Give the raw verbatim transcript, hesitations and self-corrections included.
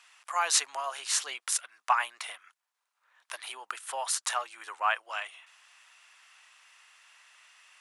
Prize him while he sleeps and bind him. Then he will be forced to tell you the right way.